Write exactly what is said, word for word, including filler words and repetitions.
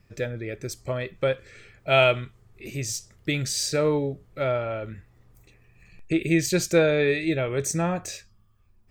identity at this point, but um, he's being so um, he, he's just uh, you know, it's not